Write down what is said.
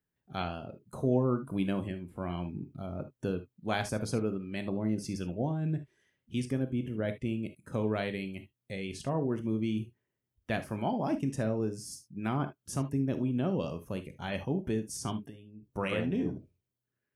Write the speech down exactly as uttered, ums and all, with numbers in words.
Uh, Korg, we know him from uh, the last episode of The Mandalorian Season one. He's going to be directing, co-writing a Star Wars movie that, from all I can tell, is not something that we know of. Like, I hope it's something brand, brand new. new.